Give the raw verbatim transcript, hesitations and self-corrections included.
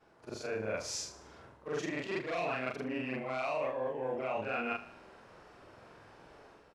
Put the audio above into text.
to say this. Of course, you can keep going up to medium well or, or, or well done.